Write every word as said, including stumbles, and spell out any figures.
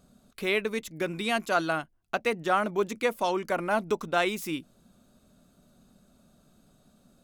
ਖੇਡ ਵਿੱਚ ਗੰਦੀਆਂ ਚਾਲਾਂ ਅਤੇ ਜਾਣਬੁੱਝ ਕੇ ਫਾਉਲ ਕਰਨਾ ਦੁਖਦਾਈ ਸੀ।